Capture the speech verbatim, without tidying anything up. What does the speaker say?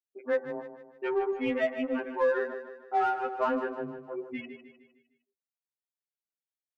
There will be that English word, uh, abundance,